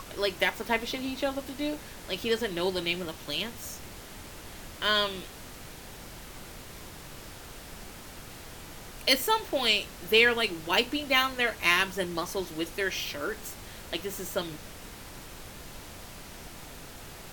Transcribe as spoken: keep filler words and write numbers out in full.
like, that's the type of shit he shows up to do. Like, he doesn't know the name of the plants. Um, at some point, they're, like, wiping down their abs and muscles with their shirts. Like, this is some